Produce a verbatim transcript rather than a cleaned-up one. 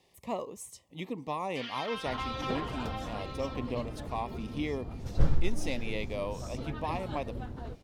coast. You can buy them. I was actually drinking uh, Dunkin' Donuts coffee here in San Diego. Like, you buy them by the